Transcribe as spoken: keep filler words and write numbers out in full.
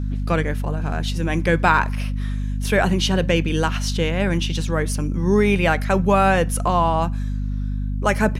you've got to go follow her. She's and then go back through, I think she had a baby last year and she just wrote some really, like, her words are, like, her